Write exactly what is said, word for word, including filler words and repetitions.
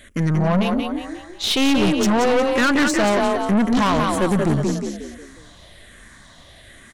In the morning, she with joy found herself in the palace of the Beast.